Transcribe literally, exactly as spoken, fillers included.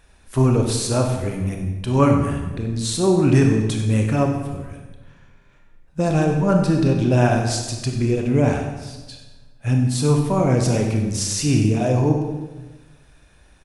full of suffering and torment, and so little to make up for it, that I wanted at last to be at rest, and so far as I can see, I hope